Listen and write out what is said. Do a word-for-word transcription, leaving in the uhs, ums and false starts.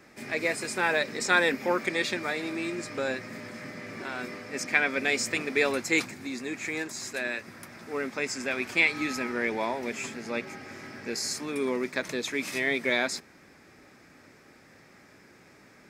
I guess it's not a, it's not in poor condition by any means, but uh, it's kind of a nice thing to be able to take these nutrients that were in places that we can't use them very well, which is like this slough where we cut this Reed Canary grass.